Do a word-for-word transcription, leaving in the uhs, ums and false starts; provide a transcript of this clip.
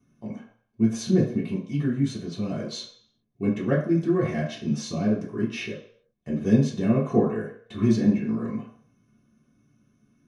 with Smith making eager use of his eyes, went directly through a hatch in the side of the great ship, and thence down a corridor to his engine room.